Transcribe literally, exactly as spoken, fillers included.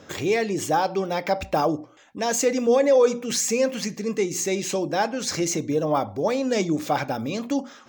realizado na capital. Na cerimônia, oitocentos e trinta e seis soldados receberam a boina e o fardamento,